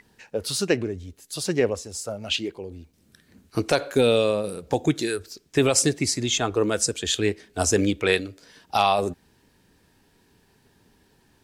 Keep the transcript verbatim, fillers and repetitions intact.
Co se teď bude dít? Co se děje vlastně s naší ekologií? No tak pokud ty vlastně ty sídliční aglomerace přešly na zemní plyn a